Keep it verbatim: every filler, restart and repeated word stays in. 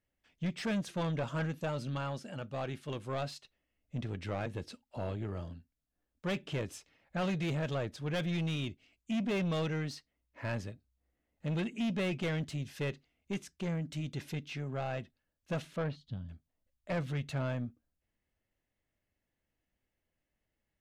You transformed one hundred thousand miles and a body full of rust into a drive that's all your own. Brake kits, L E D headlights, whatever you need, eBay Motors has it. And with eBay Guaranteed Fit, it's guaranteed to fit your ride the first time, every time.